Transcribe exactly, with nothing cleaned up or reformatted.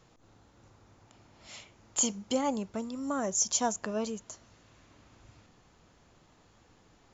тебя не понимают сейчас говорит